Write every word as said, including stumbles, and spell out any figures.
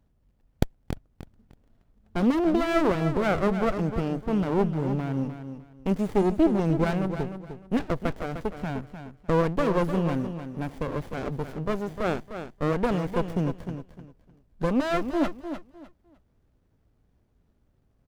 Amam biara wɔ mbra ɔbɔ mpanyinfo ma wobu ɔman no. Nti sɛ obi bu mbra no bɔ na ɔfata so ka ɔwɔ dɛ wɔdze ma no na sɛ ɔfa abɔfobɔ so a ɔwɔ dɛ no nsa tuntum. Bɛmaa